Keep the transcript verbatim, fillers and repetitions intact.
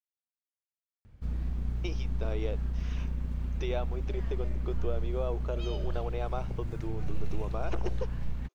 Y todavía te iba muy triste con, con tus amigos a buscar una moneda más donde tu, donde tu mamá.